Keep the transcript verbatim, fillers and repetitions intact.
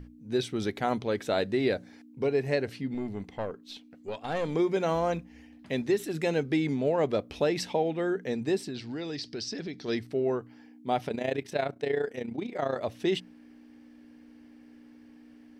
this was a complex idea, but it had a few moving parts. Well, I am moving on, and this is going to be more of a placeholder, and this is really specifically for my fanatics out there, and we are officially